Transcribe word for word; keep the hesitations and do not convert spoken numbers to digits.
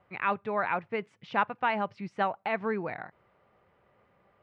outdoor outfits, Shopify helps you sell everywhere.